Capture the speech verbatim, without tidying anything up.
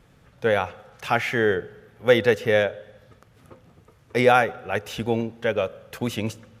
对啊，它是为这些 A I 来提供这个图形